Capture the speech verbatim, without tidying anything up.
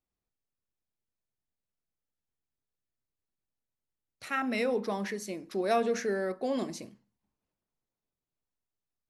它没有装饰性，主要就是功能性。